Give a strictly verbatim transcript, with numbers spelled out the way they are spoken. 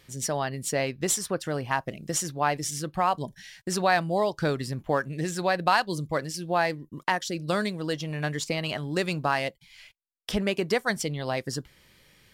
and so on and say, this is what's really happening. This is why this is a problem. This is why a moral code is important. This is why the Bible is important. This is why actually learning religion and understanding and living by it can make a difference in your life as a